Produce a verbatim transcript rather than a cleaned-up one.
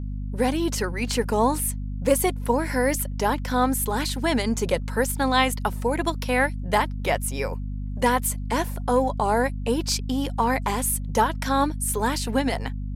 Ready to reach your goals? Visit forhers.com slash women to get personalized, affordable care that gets you. That's F O R H E R S dot com slash women.